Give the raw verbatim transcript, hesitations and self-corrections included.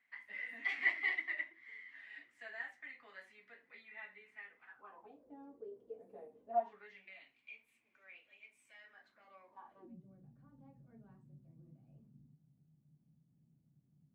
So that's pretty cool. So you put you have these had what a week now? A week, yes. Okay. How's your vision gain? It's great. Like it's so much better without having to worry about contacts or glasses during the day.